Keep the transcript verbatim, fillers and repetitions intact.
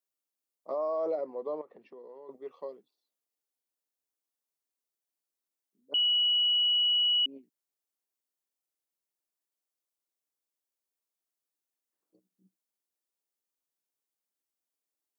اه لا، الموضوع ما كانش هو كبير خالص. مم.